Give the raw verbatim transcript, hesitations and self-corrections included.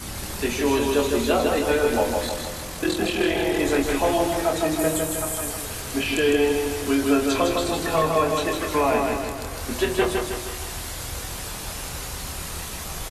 This shows just exactly how it works. This machine is a cold cutting machine with a tungsten carbide tip blade. The difference